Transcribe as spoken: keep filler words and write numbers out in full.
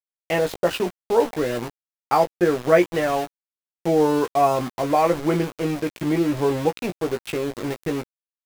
and a special program out there right now for um, a lot of women in the community who are looking for the change and can